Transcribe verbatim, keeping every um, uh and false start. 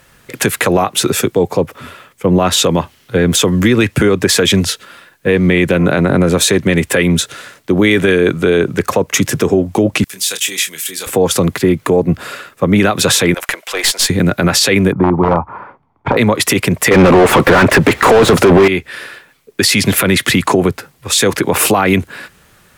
collective collapse at the football club from last summer. Um, some really poor decisions uh, made, and, and, and as I've said many times, the way the, the, the club treated the whole goalkeeping situation with Fraser Forster and Craig Gordon, for me that was a sign of complacency, and, and a sign that they were pretty much taking ten in a row for granted because of the way the season finished pre-COVID, where Celtic were flying.